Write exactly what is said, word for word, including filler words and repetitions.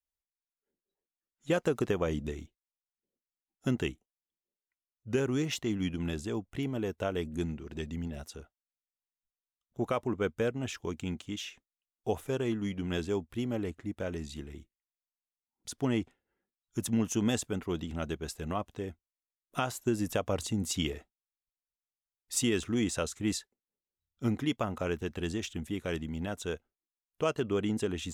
Iată câteva idei. Întâi, dăruiește-i lui Dumnezeu primele tale gânduri de dimineață. Cu capul pe pernă și cu ochii închiși, oferă-i lui Dumnezeu primele clipe ale zilei. Spune-i, îți mulțumesc pentru odihna de peste noapte, astăzi îți aparțin ție. C S Lewis a scris, în clipa în care te trezești în fiecare dimineață, toate dorințele și